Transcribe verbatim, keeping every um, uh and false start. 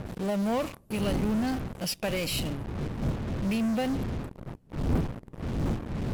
L'amor i la lluna es pareixen, minven